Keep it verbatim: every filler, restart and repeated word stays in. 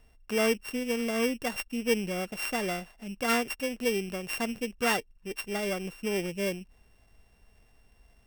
glowed through the low, dusty window of a cellar, and danced and gleamed on something bright which lay on the floor within.